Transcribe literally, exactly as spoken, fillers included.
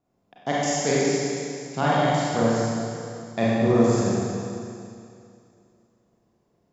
X Space, Thai Express, and Burson.